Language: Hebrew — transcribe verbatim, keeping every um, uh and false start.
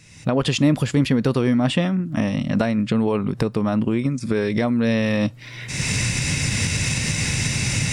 למרות ששניהם חושבים שהם יותר טובים ממה שהם, עדיין ג'ון וול יותר טוב מאנדרו היגינס, וגם